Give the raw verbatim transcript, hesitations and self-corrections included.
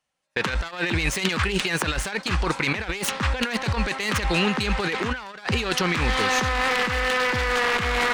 Se trataba del vinceño Cristian Salazar, quien por primera vez ganó esta competencia con un tiempo de una hora y ocho minutos.